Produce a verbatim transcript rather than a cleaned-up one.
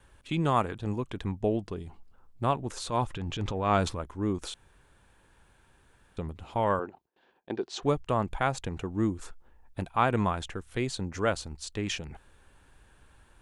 She nodded and looked at him boldly, not with soft and gentle eyes like Ruth's, and hard, and it swept on past him to Ruth, and itemized her face and dress and station.